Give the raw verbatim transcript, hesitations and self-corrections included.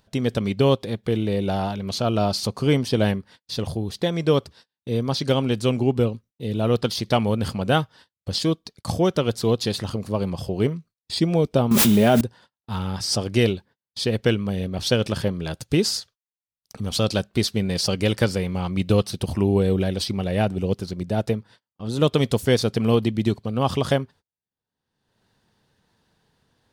להתאים את המידות, אפל למשל לסוקרים שלהם שלחו שתי מידות, מה שגרם לג'ון גרובר לעלות על שיטה מאוד נחמדה, פשוט קחו את הרצועות שיש לכם כבר עם החורים, שימו אותם ליד הסרגל שאפל מאפשרת לכם להדפיס, היא מאפשרת להדפיס מין סרגל כזה עם המידות שתוכלו אולי לשים על היד ולראות איזה מידה אתם, אבל זה לא תמיד תופס, אתם לא יודעים בדיוק מה נוח לכם.